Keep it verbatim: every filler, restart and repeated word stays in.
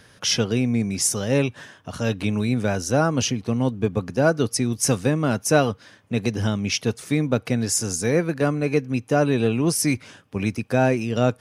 קשרים עם ישראל. אחרי הגינויים והזעם, השלטונות בבגדד הוציאו צווי מעצר נגד המשתתפים בכנס הזה, וגם נגד מיטל אל-אלוסי, פוליטיקאי עיראק